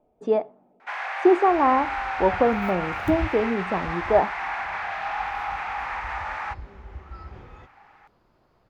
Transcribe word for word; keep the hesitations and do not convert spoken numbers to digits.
接接下来我会每天给你讲一个。